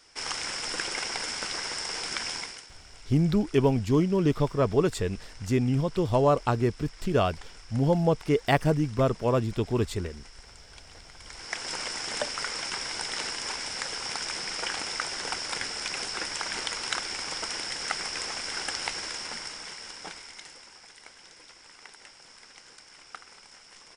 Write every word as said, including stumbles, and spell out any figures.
হিন্দু এবং জৈন লেখকরা বলেছেন যে নিহত হওয়ার আগে পৃথ্বীরাজ মুহাম্মদকে একাধিকবার পরাজিত করেছিলেন।